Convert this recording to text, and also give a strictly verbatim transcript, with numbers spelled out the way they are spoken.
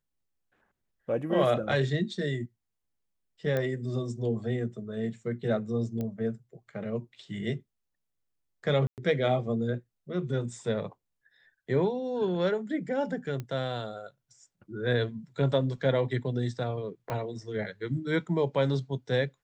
Só Ó, diversidade. a gente aí, que é aí dos anos noventa, né? A gente foi criado nos anos noventa, pô, karaokê. Karaokê pegava, né? Meu Deus do céu. Eu era obrigado a cantar, é, cantar no karaokê quando a gente tava, parava nos lugares. Eu, eu com meu pai nos botecos.